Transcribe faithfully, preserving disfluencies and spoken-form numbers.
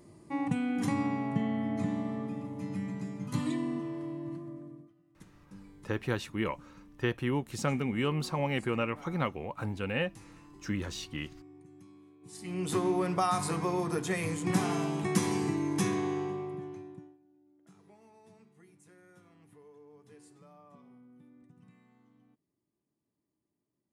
대피하시고요. 대피 후 기상 등 위험 상황의 변화를 확인하고 안전에 주의하시기.